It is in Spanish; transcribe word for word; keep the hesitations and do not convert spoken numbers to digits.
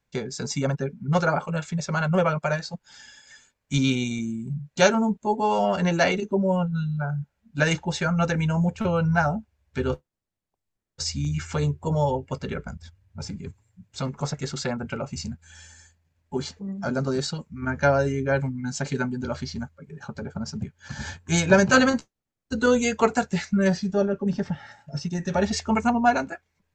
que sencillamente no trabajo en el fin de semana, no me pagan para eso. Y quedaron un poco en el aire como la, la discusión no terminó mucho en nada, pero sí fue incómodo posteriormente. Así que son cosas que suceden dentro de la oficina. Uy, Mm. hablando de eso, me acaba de llegar un mensaje también de la oficina, para que dejo el teléfono encendido. Eh, lamentablemente tengo que cortarte, necesito hablar con mi jefa. Así que, ¿te parece si conversamos más adelante?